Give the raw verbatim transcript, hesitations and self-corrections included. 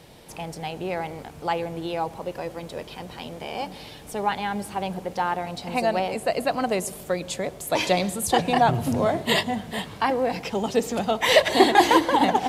Scandinavia, and later in the year I'll probably go over and do a campaign there. So right now I'm just having the data in terms Hang of on, where... Is that, is that one of those free trips like James was talking about before? I work a lot as well.